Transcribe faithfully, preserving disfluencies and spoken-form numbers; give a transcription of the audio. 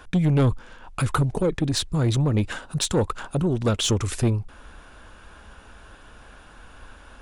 Do you know, I've come quite to despise money and stock and all that sort of thing.